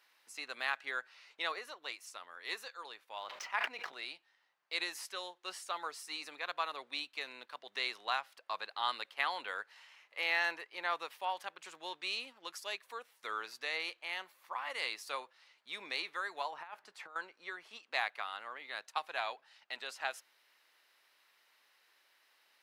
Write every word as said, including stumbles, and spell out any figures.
See the map here. You know, is it late summer? Is it early fall? And technically, it is still the summer season. We've got about another week and a couple days left of it on the calendar. And, you know, the fall temperatures will be, looks like, for Thursday and Friday. So you may very well have to turn your heat back on, or you're going to tough it out and just have